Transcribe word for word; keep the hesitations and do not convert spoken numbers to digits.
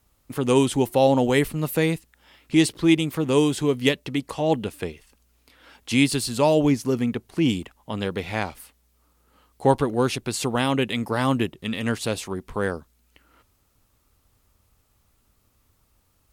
for those who have fallen away from the faith. He is pleading for those who have yet to be called to faith. Jesus is always living to plead on their behalf. Corporate worship is surrounded and grounded in intercessory prayer.